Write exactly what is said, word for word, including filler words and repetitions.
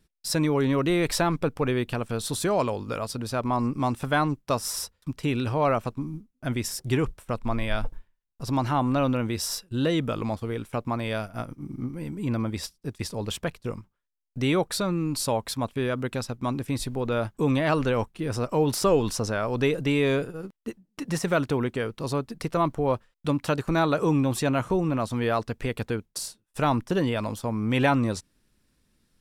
Senior junior, det är exempel på det vi kallar för social ålder. Alltså det vill säga att man, man förväntas tillhöra för att en viss grupp för att man är, alltså man hamnar under en viss label om man så vill, för att man är äh, inom en viss, ett visst åldersspektrum. Det är också en sak som att vi, jag brukar säga att man, det finns ju både unga äldre och alltså, old souls så att säga. Och det, det, det, det ser väldigt olika ut. Alltså tittar man på de traditionella ungdomsgenerationerna som vi alltid pekat ut framtiden genom som millennials.